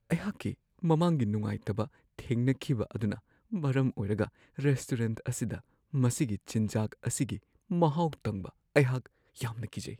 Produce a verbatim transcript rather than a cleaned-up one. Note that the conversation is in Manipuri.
ꯑꯩꯍꯥꯛꯀꯤ ꯃꯃꯥꯡꯒꯤ ꯅꯨꯡꯉꯥꯏꯇꯕ ꯊꯦꯡꯅꯈꯤꯕ ꯑꯗꯨꯅ ꯃꯔꯝ ꯑꯣꯏꯔꯒ ꯔꯦꯁꯇꯨꯔꯦꯟꯠ ꯑꯁꯤꯗ ꯃꯁꯤꯒꯤ ꯆꯤꯟꯖꯥꯛ ꯑꯁꯤꯒꯤ ꯃꯍꯥꯎ ꯇꯪꯕ ꯑꯩꯍꯥꯛ ꯌꯥꯝꯅ ꯀꯤꯖꯩ ꯫